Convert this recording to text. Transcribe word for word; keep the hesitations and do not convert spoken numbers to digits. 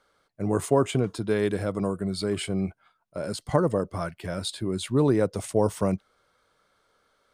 And we're fortunate today to have an organization uh, as part of our podcast who is really at the forefront